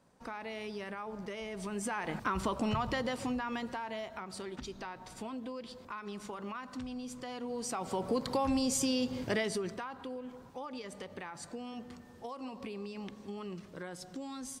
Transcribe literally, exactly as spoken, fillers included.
care erau de vânzare. Am făcut note de fundamentare, am solicitat fonduri, am informat ministerul, s-au făcut comisii, rezultatul ori este prea scump, ori nu primim un răspuns.